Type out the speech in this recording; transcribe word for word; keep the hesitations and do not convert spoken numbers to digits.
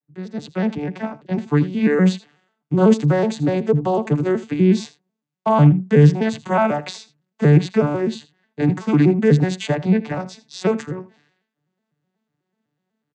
business banking account, and for years, most banks made the bulk of their fees on business products. Thanks, guys, including business checking accounts. So true.